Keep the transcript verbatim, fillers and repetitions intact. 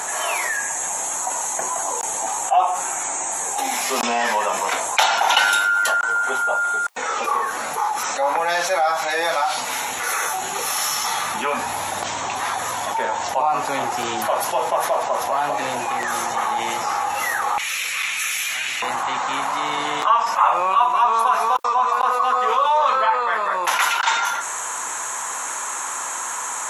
Sunay mo lang po. Gusto. Ikaw muna yun, sir, ha? Sa'yo yan, ha? Yun. Okay, one twenty. Spot, spot, spot, spot, spot. one twenty. Yes. twenty kilograms. Up, up, up, up, spot, spot, spot, spot, spot. Yun. Back, back, back.